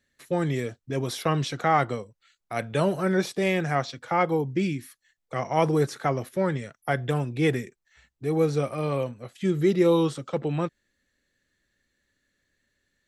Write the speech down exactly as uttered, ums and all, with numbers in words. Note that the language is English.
California that was from Chicago. I don't understand how Chicago beef got all the way to California. I don't get it. There was a uh, a few videos a couple months